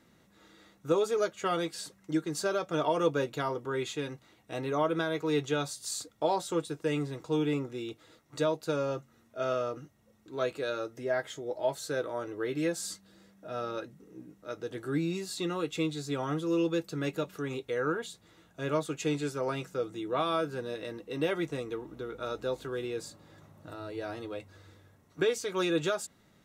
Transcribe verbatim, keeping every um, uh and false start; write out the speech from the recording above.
Those electronics, you can set up an auto bed calibration and it automatically adjusts all sorts of things, including the delta, uh, like uh, the actual offset on radius, uh, uh, the degrees, you know, it changes the arms a little bit to make up for any errors. It also changes the length of the rods and, and, and everything, the, the uh, delta radius, uh, yeah, anyway. Basically, it adjusts